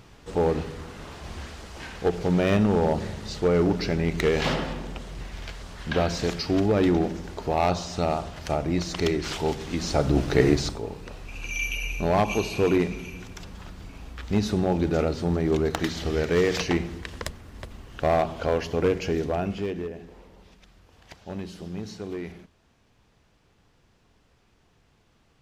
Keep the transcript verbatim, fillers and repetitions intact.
opomenuo svoje učenike da se čuvaju kvasa fariskejskog i sadukejskog. No apostoli nisu mogli da razumeju ove Hristove reči, pa kao što reče Evanđelje, oni su mislili